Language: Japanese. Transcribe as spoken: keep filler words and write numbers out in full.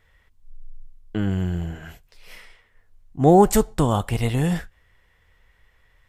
うーん。もうちょっと開けれる？